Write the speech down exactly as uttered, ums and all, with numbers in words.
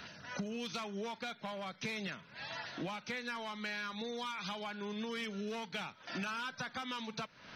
kuuza uoga kwa Wakenya. Wakenya wameamua hawanunui uoga, na hata kama muta